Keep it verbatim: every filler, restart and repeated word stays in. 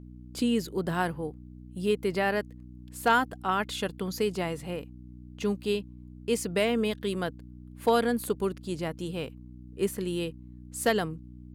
چیز ادھار ہو یہ تجارت سات آٹھ شرطوں سے جائز ہے چونکہ اس بیع میں قیمت فوراً سپرد کی جاتی ہے اس لیے سلم